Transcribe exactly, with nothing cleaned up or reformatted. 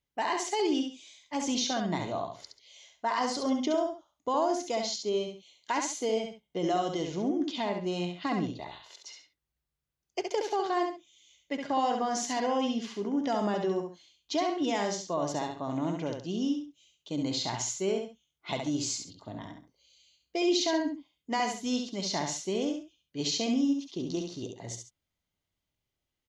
و اثری از ایشان نیافت و از آنجا بازگشته قصد بلاد روم کرده همی رفت. اتفاقاً به کاروانسرایی فرود آمد و جمعی از بازرگانان را دید که نشسته حدیث می کنند. به ایشان نزدیک نشسته بشنید که یکی از